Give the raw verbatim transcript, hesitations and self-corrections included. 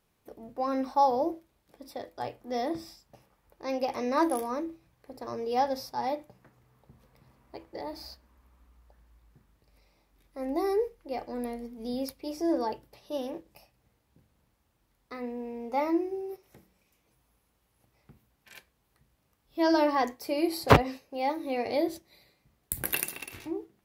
one hole, put it like this, and get another one, put it on the other side, like this. And then get one of these pieces, like pink, and then yellow had two, so yeah, here it is.